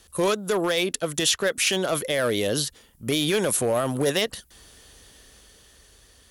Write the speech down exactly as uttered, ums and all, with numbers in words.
Could the rate of description of areas be uniform with it?